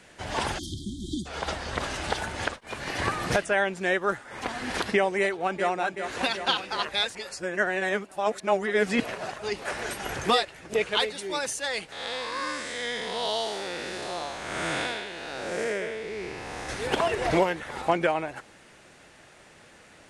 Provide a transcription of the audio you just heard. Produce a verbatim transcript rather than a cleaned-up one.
That's Aaron's neighbor. He only ate one donut. Folks, no, we didn't. But I just want to say, one, one donut.